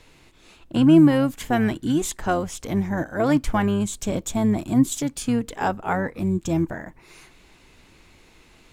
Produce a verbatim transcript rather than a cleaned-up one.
Amy moved from the East Coast in her early twenties to attend the Institute of Art in Denver.